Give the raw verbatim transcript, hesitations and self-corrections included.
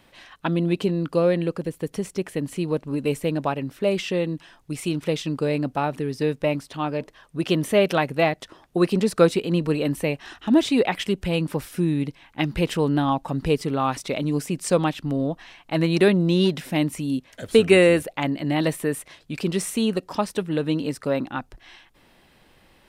I mean, we can go and look at the statistics and see what they're saying about inflation. We see inflation going above the Reserve Bank's target. We can say it like that, or we can just go to anybody and say, how much are you actually paying for food and petrol now compared to last year? And you will see it's so much more. And then you don't need fancy Absolutely. figures and analysis. You can just see the cost of living is going up.